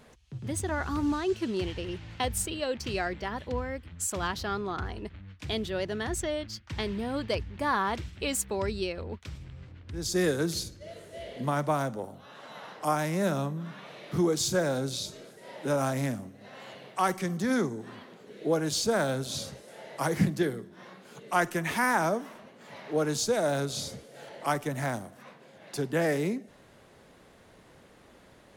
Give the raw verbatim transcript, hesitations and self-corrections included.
Visit our online community at cotr.org slash online. Enjoy the message and know that God is for you. This is my Bible. I am who it says that I am. I can do what it says I can do. I can have what it says I can have. Today,